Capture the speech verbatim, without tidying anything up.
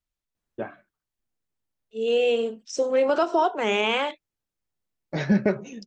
Dạ. Yeah, Suri mới có phốt mà.